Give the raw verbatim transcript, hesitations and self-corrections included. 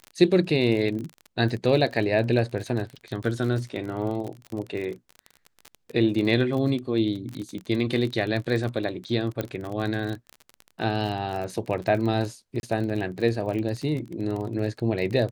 Sí, porque ante todo la calidad de las personas, porque son personas que no, como que el dinero es lo único y, y si tienen que liquidar la empresa, pues la liquidan porque no van a, a soportar más estando en la empresa o algo así. No, no es como la idea.